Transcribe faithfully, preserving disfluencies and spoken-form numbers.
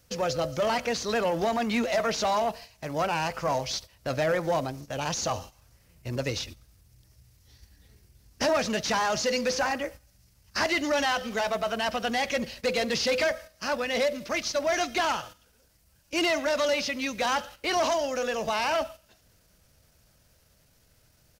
was the blackest little woman you ever saw, and one eye crossed the very woman that I saw in the vision. There wasn't a child sitting beside her. I didn't run out and grab her by the nape of the neck and begin to shake her. I went ahead and preached the Word of God. Any revelation you got, it'll hold a little while.